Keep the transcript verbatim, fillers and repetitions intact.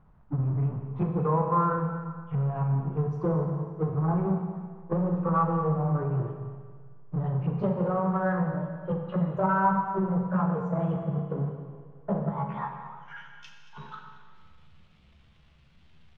maybe kick it over and it still is running, then it's probably an overheat. And if you tip it over and it turns off, then it's probably safe and you can put it back up.